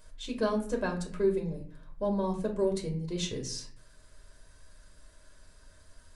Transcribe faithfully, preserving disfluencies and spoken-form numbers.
She glanced about approvingly while Martha brought in the dishes.